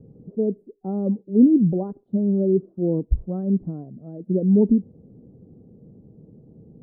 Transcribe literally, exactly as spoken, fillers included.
Fitz, um, we need blockchain ready for prime time, all right, so that more people